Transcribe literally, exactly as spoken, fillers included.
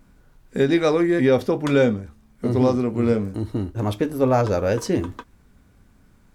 Ε, λίγα λόγια για αυτό που λέμε, για τον mm-hmm. Λάζαρο που λέμε. Mm-hmm. Θα μας πείτε τον Λάζαρο, έτσι.